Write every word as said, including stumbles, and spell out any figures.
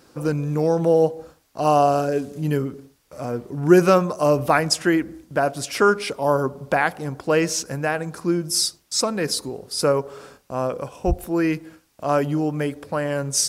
the normal, uh, you know, uh, rhythm of Vine Street Baptist Church are back in place, and that includes Sunday school. So uh, hopefully uh, you will make plans